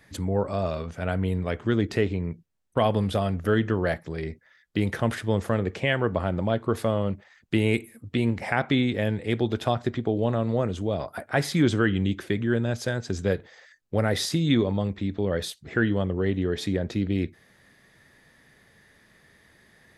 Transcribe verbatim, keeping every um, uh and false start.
It's more of, and I mean like really taking problems on very directly, being comfortable in front of the camera, behind the microphone, being being happy and able to talk to people one-on-one as well. I, I see you as a very unique figure in that sense, is that when I see you among people, or I hear you on the radio or see you on T V,